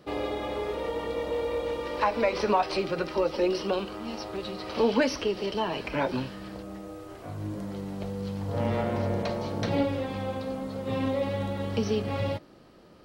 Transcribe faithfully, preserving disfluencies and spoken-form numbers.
I've made some hot tea for the poor things, Mum. Yes, Bridget. Or whiskey, if you'd like. Right, Mum. Is he